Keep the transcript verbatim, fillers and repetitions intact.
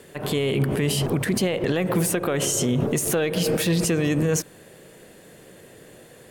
Takie jakbyś uczucie lęku wysokości. Jest to jakieś przeżycie jedyne